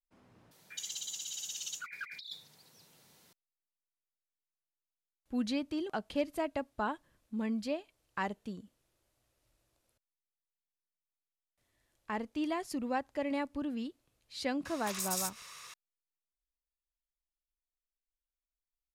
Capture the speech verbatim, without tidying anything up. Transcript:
पूजेतील अखेरचा टप्पा म्हणजे आरती. आरतीला सुरुवात करण्यापूर्वी शंख वाजवावा.